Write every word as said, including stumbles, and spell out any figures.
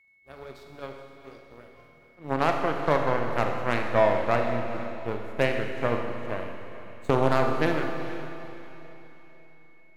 That way it's no correct. When I first started learning how to train dogs, I used the standard choking chain. So when I was in it,